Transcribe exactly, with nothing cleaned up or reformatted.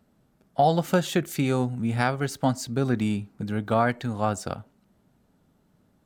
All of us should feel we have a responsibility with regard to Gaza.